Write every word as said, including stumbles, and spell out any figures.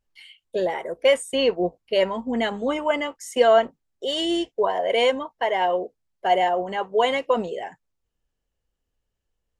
Claro que sí, busquemos una muy buena opción y cuadremos para, u- para una buena comida.